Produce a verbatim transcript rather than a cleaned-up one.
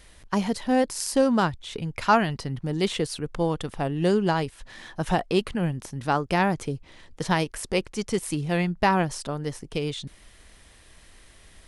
I had heard so much incurrent and malicious report of her low life, of her ignorance and vulgarity, that I expected to see her embarrassed on this occasion.